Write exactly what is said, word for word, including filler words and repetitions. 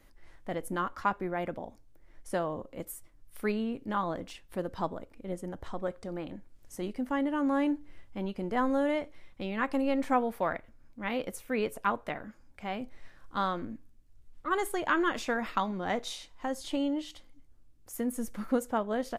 that it's not copyrightable. So it's free knowledge for the public. It is in the public domain. So you can find it online and you can download it and you're not going to get in trouble for it, right? It's free. It's out there. Okay. Um, honestly, I'm not sure how much has changed since this book was published.